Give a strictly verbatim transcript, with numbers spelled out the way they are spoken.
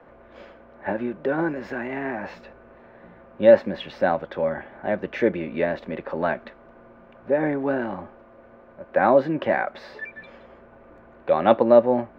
Have you done as I asked? Yes, Mister Salvatore. I have the tribute you asked me to collect. Very well. A thousand caps. Gone up a level,